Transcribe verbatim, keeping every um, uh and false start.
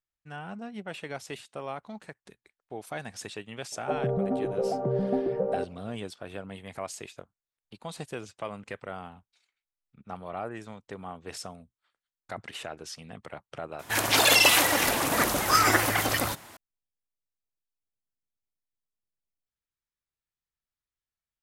Nada, e vai chegar a sexta lá, como que é que o povo faz, né? Sexta de aniversário, quando é dia das, das mães, eles fazem- geralmente vem aquela sexta. E com certeza, falando que é pra namorada, eles vão ter uma versão caprichada, assim, né? Pra, pra data.